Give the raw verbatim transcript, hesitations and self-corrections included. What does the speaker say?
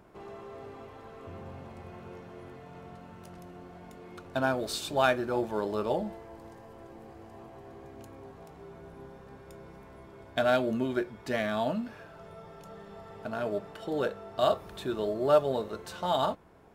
And I will slide it over a little. And I will move it down. And I will pull it up to the level of the top.